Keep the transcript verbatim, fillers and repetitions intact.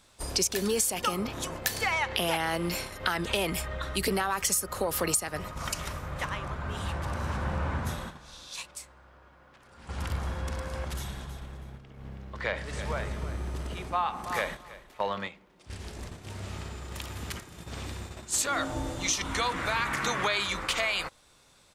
Just give me a second, and I'm in. You can now access the core, forty-seven. Die with me. Shit. Okay, this way. Keep up. Okay, follow me. Sir, you should go back the way you came.